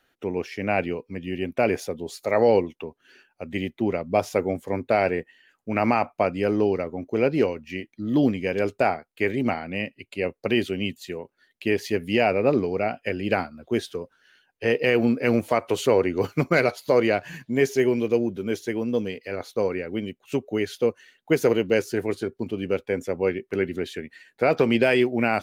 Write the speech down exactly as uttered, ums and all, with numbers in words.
lo scenario mediorientale è stato stravolto, addirittura basta confrontare una mappa di allora con quella di oggi, l'unica realtà che rimane e che ha preso inizio, che si è avviata da allora, è l'Iran. Questo è, è, un, è un fatto storico, non è la storia né secondo Dawood né secondo me, è la storia. Quindi su questo, questo potrebbe essere forse il punto di partenza poi per le riflessioni. Tra l'altro mi dai una